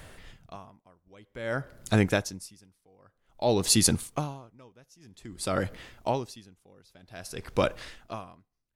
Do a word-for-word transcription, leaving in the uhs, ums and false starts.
Um, our white bear, I think that's in season four. All of season, f- uh, no, that's season two, sorry. All of season four is fantastic. But um,